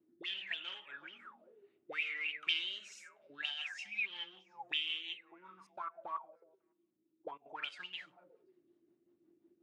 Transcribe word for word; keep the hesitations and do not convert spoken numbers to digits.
Bianca Lowell, eh, que es la C E O de un startup con corazón México.